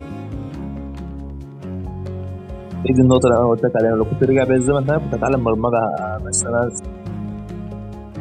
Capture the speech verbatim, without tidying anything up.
دي النقطة اللي أنا قلت لك عليها، لو كنت رجع بيا الزمن ده كنت هتعلم برمجة بس أنا